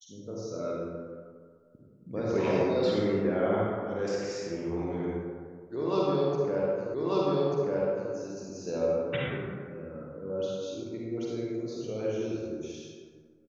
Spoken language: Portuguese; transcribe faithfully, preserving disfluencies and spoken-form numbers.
Embaçado. Mas Depois de olha, se humilhar, parece que sim, vamos ver. eu lamento, cara. Eu lamento, cara, para ser sincero. Eh, eu acho que eu gostaria que fosse o Jorge Jesus.